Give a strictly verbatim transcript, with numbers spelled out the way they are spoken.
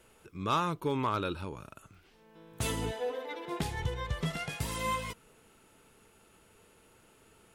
معكم على الهواء.